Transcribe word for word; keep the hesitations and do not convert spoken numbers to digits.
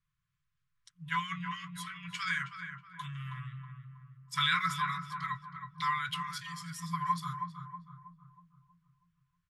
Yo no soy mucho de como salir a restaurantes, pero la verdad, sí, sí, está sabrosa.